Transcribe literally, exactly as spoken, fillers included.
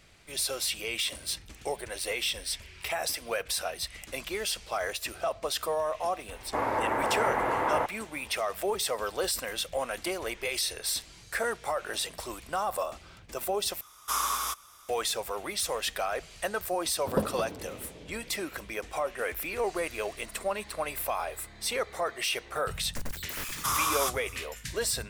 associations, organizations, casting websites, and gear suppliers to help us grow our audience. In return, help you reach our voiceover listeners on a daily basis. Current partners include Nava, the voice of VoiceOver Resource Guide, and the VoiceOver Collective. You too can be a partner at V O Radio in twenty twenty-five. See our partnership perks. V O Radio. Listen